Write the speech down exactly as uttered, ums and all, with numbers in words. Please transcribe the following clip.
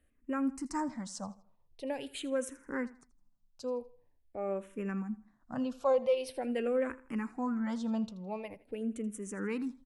longed to tell her so, to know if she was hurt too. Oh, Philemon, only four days from Delora and a whole regiment of women acquaintances already.